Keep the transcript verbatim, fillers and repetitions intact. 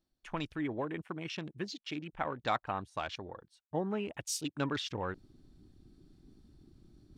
twenty-three award information, visit j d power dot com slash awards. Only at Sleep Number stores.